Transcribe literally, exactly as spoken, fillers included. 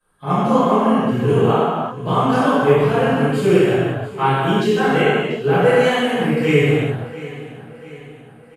ᱟᱢ ᱫᱚ ᱟᱢᱨᱮᱱ ᱜᱤᱫᱽᱨᱟᱹᱣᱟᱜ ᱵᱟᱝ ᱜᱟᱱᱚᱜ ᱵᱮᱣᱦᱟᱨᱮᱢ ᱨᱩᱠᱷᱤᱭᱟᱹᱣ ᱮᱫᱟ ᱟᱨ ᱤᱧ ᱪᱮᱛᱟᱱ ᱨᱮ ᱞᱟᱸᱫᱮ ᱨᱮᱭᱟᱜ ᱮᱢ ᱨᱤᱠᱟᱹᱭᱮᱫᱟ ᱾